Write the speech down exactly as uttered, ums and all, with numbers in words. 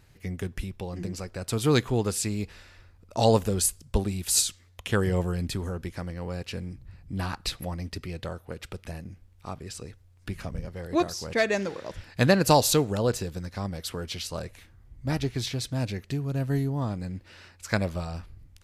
and good people and mm-hmm. things like that. So it's really cool to see all of those beliefs carry over into her becoming a witch and not wanting to be a dark witch, but then obviously becoming a very Whoops, dark witch. Try to end the world. And then it's all so relative in the comics where it's just like, magic is just magic. Do whatever you want. And it's kind of, uh,